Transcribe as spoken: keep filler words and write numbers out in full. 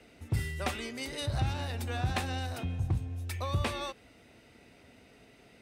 Don't leave me here high and dry.